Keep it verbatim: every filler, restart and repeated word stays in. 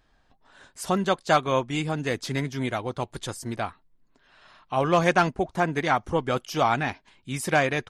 선적 작업이 현재 진행 중이라고 덧붙였습니다. 아울러 해당 폭탄들이 앞으로 몇 주 안에 이스라엘에